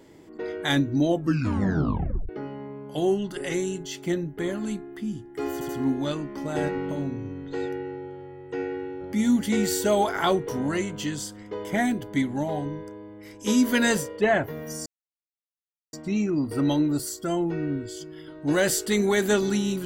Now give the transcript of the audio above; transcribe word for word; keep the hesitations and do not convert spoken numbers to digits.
and more below. Old age can barely peek through well-clad bones. Beauty so outrageous can't be wrong, even as death steals among the stones, resting where the leaves